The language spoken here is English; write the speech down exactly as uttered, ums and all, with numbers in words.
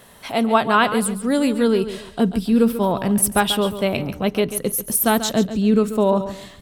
and whatnot is really, really a beautiful and special thing. Like it's it's such a beautiful